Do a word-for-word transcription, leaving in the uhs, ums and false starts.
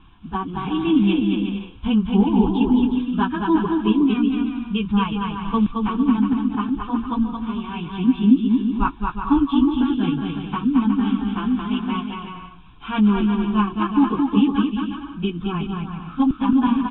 Bạn hãy liên hệ thành phố Hồ Chí Minh và các khu vực phía Nam, điện thoại không không tám năm tám không không hai hai chín chín hoặc không chín ba bảy tám năm ba tám hai ba. Hà Nội và các khu vực phía Bắc, điện thoại không tám ba